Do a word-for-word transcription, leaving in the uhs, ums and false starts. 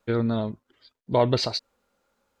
انا بقعد بس على